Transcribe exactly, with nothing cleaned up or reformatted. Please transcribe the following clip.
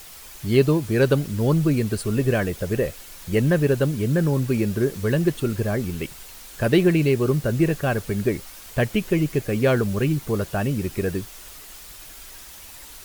ஏதோ விரதம் நோன்பு என்று சொல்லுகிறாளே தவிர என்ன விரதம் என்ன நோன்பு என்று விளங்கச் சொல்கிறாள் இல்லை. கதைகளிலே வரும் தந்திரக்கார பெண்கள் தட்டிக் கழிக்க கையாளும் முறையைப் போலத்தானே இருக்கிறது.